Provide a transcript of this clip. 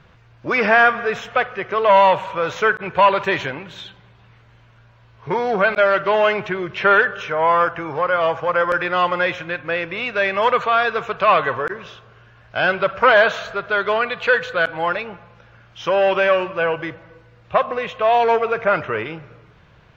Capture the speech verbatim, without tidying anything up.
We have the spectacle of uh, certain politicians who, when they're going to church or to whatever, of whatever denomination it may be, they notify the photographers and the press that they're going to church that morning, so they'll, they'll be published all over the country